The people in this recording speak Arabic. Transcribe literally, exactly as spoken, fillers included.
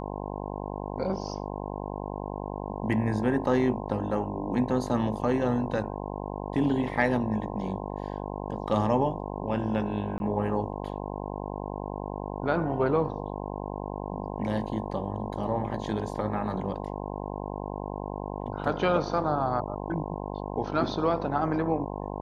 بس. بالنسبة لي طيب، طب لو انت مثلا مخير ان انت تلغي حاجة من الاتنين، الكهرباء ولا الموبايلات؟ لا، الموبايلات. لا اكيد طبعا الكهرباء محدش يقدر يستغنى عنها دلوقتي. انت محدش يقدر يستغنى عنها. وفي نفس الوقت انا هعمل ايه بهم؟